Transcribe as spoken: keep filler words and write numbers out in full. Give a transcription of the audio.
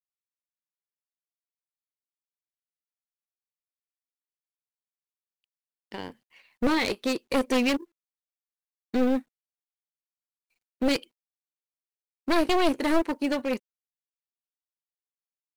Ah, no, es que estoy viendo. Ujú, me, no, es que me distrae un poquito porque